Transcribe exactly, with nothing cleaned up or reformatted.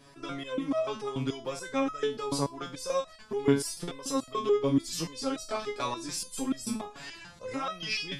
ადამიანი მაღალ თანამდებობაზე გარდა იმ დამსახურებისა, რომელიც თემასაც ბედოება მისცეს, რომ ის არის კახი კალაძის ცოლის ძმა. რა ნიშნით